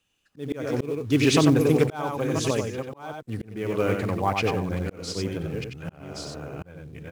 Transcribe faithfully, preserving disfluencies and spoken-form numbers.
maybe like a little, gives you something to think about, but it's like, you're going to be able to kind of watch it and then go to sleep and, uh, and you know,